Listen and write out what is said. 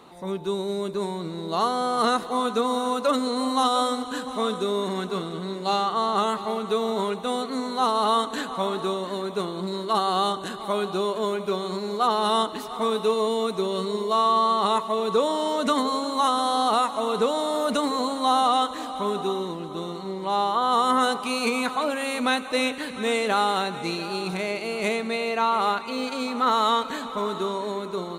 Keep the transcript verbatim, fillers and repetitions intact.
حدود الله حدود الله حدود الله حدود الله حدود الله حدود الله حدود الله حدود الله حدود الله حدود الله کی حرمت میرا دی ہے میرا ایمان حدود